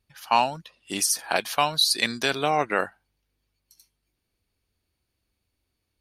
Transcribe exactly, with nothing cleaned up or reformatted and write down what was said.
found his headphones in the larder.